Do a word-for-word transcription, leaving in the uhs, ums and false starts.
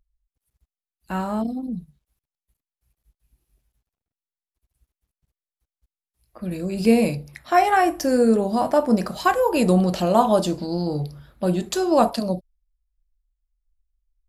아, 그래요? 이게 하이라이트로 하다 보니까 화력이 너무 달라가지고, 막 유튜브 같은 거,